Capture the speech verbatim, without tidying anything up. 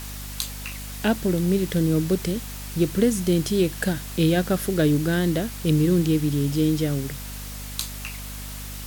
Apollo Milton Obote ye pulezidenti yekka eyakafuga Uganda emirundi ebiri egy'enjawulo.